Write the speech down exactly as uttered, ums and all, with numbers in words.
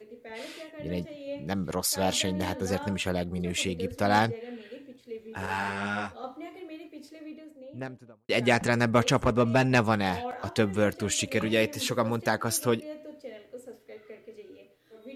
Egy nem rossz verseny, de hát azért nem is a legminőségibb talán. Uh, nem tudom, egyáltalán ebben a csapatban benne van-e a több Virtus siker. Ugye itt sokan mondták azt, hogy